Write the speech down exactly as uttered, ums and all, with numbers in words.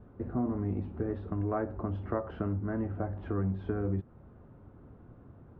The economy is based on light construction, manufacturing, service,